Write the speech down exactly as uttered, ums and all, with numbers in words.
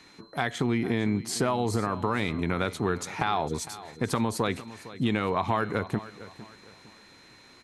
actually in cells in our brain. You know, that's where it's housed. It's almost like, you know, a hard, a